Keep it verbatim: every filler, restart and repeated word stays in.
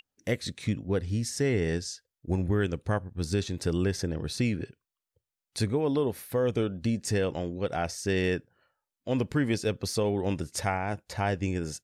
execute what he says when we're in the proper position to listen and receive it. To go a little further detail on what I said on the previous episode on the tithe, tithing is